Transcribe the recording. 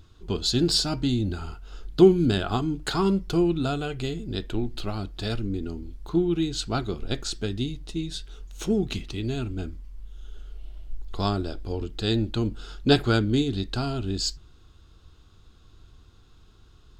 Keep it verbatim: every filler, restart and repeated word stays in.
Pos in Sabina, dum me am canto lalage et ultra terminum curis vagor expeditis fugit in ermem, quale portentum neque militaris